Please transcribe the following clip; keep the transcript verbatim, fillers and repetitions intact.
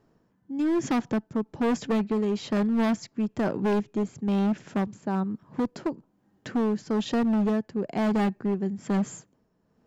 News of the proposed regulation was greeted with dismay from some, who took to social media to air their grievances.